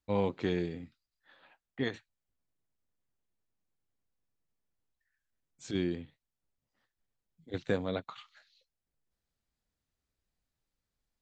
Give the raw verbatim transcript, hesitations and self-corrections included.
Ok. ¿Qué? Sí, el tema de la corrupción.